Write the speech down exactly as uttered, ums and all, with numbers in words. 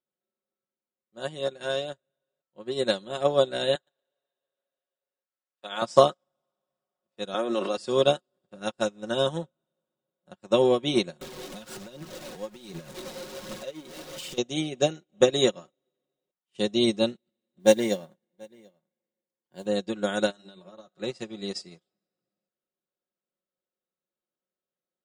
ما هي الآية؟ وبيلا ما أول آية؟ فعصى فرعون الرسول فأخذناه أخذا وبيلا أخذا وبيلا أي شديدا بليغا شديدا بليغا بليغا هذا يدل على أن الغرق ليس باليسير.